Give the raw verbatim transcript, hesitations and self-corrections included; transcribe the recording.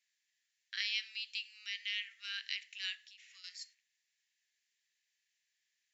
I am meeting Minerva at Clarkey first.